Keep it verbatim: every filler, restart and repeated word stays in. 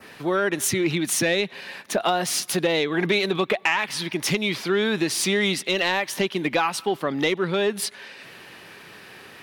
word and see what he would say to us today. We're going to be in the book of Acts as we continue through this series in Acts, taking the gospel from neighborhoods